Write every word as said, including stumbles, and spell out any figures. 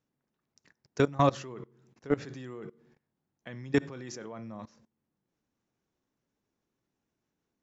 Turnhouse Road, Turf City Road, and Media Police at One North.